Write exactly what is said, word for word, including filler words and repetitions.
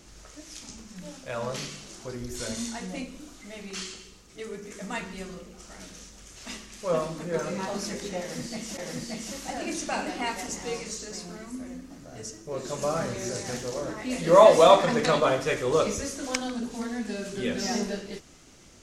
Ellen, what do you think? I think maybe it would be, it might be a little crowded. Well, yeah. Closer chairs. I think it's about half as big as this room. Is it? Well, come by and take a look. You're all welcome to come by and take a look. Is this the one on the corner? The, the, yes. The, the,